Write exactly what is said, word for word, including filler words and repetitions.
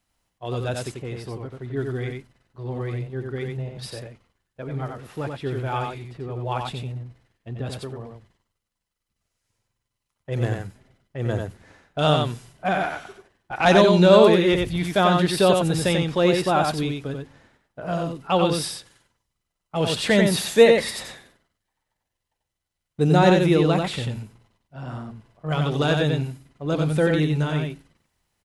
although that's the case, Lord, but for your great glory and your great name's sake, that we might reflect your value to a watching and desperate world. Amen. Amen. Um, I, I don't know if you found yourself in the same place last week, but uh, I was I was transfixed the night of the election, um, around eleven, eleven thirty at night,